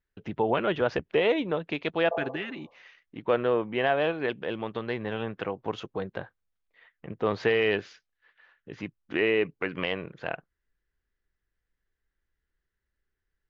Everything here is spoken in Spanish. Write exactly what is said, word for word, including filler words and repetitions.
El tipo, bueno, yo acepté y no, ¿qué, qué podía perder? Y, y cuando viene a ver, el, el montón de dinero le entró por su cuenta. Entonces, eh, sí, eh, pues, men, o sea,